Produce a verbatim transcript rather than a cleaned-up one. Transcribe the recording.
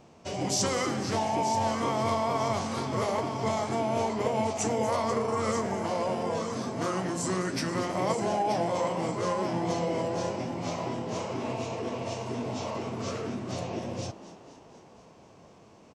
وسجعنا ربنا لا تحرمنا من ذكر أبو عبد الله.